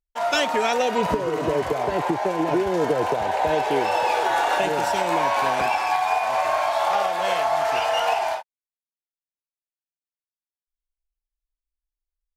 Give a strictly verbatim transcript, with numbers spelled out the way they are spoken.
Thank you. I love you too. You did a great job. Thank you so much. You did a great job. Thank you. Thank yeah. you so much, man. Oh, man.